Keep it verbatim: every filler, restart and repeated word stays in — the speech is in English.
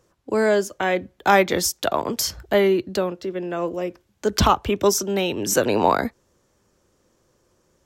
Whereas I, I just don't. I don't even know, like, the top people's names anymore.